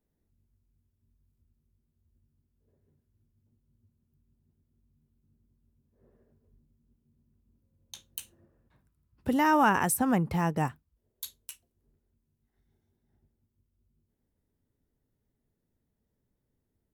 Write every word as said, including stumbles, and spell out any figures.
Fulawa a saman taga.